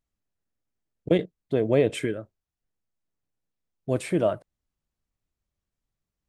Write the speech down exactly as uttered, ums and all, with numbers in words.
我也对我也去了，我去了，